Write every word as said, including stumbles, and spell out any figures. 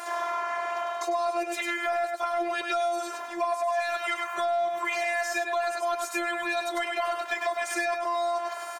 Quality red phone windows. You also have your pro free handset, but it's on the steering wheel to where you don't have to think of yourself.